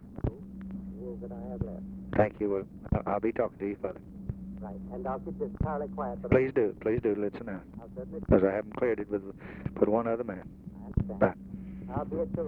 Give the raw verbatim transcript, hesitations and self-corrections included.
All that I have left. Thank you. Well, I'll be talking to you further. Right, and I'll keep this entirely quiet. Please do. Please do. Listen now. I'll certainly. Because I haven't cleared it with, with one other man. I understand. Bye. I'll be at your